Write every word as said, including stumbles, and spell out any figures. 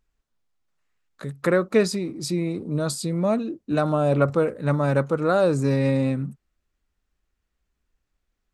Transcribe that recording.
Que creo que si, si no estoy mal, la madera, per- la madera perlada es de,